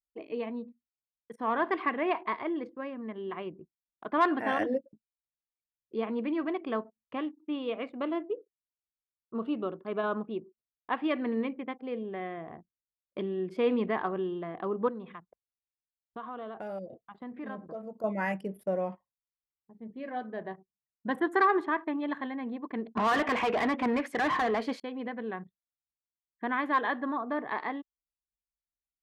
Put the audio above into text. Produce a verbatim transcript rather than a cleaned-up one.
يعني السعرات الحرارية أقل شوية من العادي، آه طبعًا بتوابل أقل يعني بيني وبينِك لو كلتِ عيش بلدي مفيد برضه، هيبقى مفيد، أفيد من إن أنتِ تاكلي ال الشامي ده أو ال أو البني حتى، صح والّا لأ؟ آه، عشان في رَدّة. متفقة معاكِ بصراحة. عشان في الرَدّة ده، بس بصراحة مش عارفة يعني إيه اللي خلّاني أجيبه كان ما هو هاقول لِك على حاجة، أنا كان نِفْسي رايحة للعيش الشامي ده باللمسا، فأنا عايزة على قد ما أقدر أقل